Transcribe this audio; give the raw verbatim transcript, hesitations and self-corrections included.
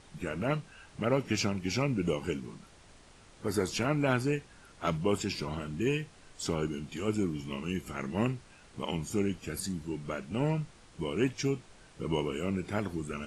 کردم مرا کشان کشان به داخل بردند. پس از چند لحظه عباس شاهنده صاحب امتیاز روزنامه فرمان و عنصر کثیف و بدنام وارد شد و با بیان تلخ و